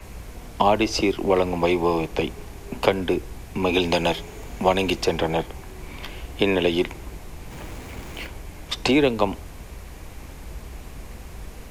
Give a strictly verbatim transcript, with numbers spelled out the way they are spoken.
ஆடிசீர் வழங்கும் வைபவத்தை கண்டு மகிழ்ந்தனர், வணங்கிச் சென்றனர். இந்நிலையில் ஸ்ரீரங்கம்